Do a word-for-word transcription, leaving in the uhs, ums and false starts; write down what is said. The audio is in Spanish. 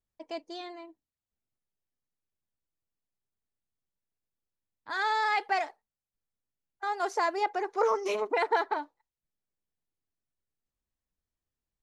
¿Qué tiene? Ay, pero no, no sabía, pero por un día.